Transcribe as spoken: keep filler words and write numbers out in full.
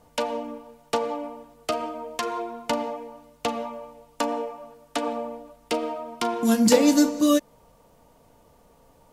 One day the boy